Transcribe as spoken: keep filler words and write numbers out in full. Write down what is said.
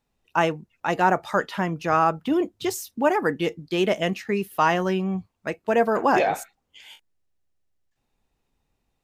I I got a part-time job doing just whatever, d- data entry, filing, like whatever it was. Yeah.